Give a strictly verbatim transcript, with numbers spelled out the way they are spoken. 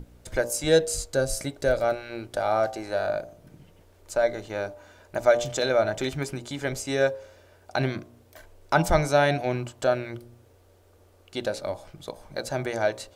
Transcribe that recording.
platziert. Das liegt daran, da dieser Zeiger hier an der falschen Stelle war. Natürlich müssen die Keyframes hier an dem Anfang sein und dann geht das auch. So, jetzt haben wir halt